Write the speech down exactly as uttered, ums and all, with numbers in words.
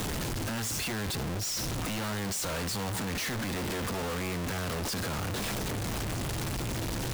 As Puritans, the Ironsides often attributed their glory in battle to God.